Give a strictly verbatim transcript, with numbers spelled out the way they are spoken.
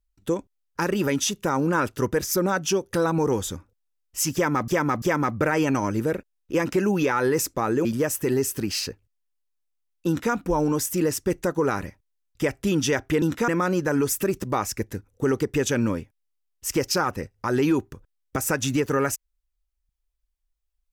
arriva in città un altro personaggio clamoroso. Si chiama, chiama, chiama Brian Oliver e anche lui ha alle spalle un stelle strisce. In campo ha uno stile spettacolare, che attinge a piene mani dallo street basket, quello che piace a noi. Schiacciate, alley-oop, passaggi dietro la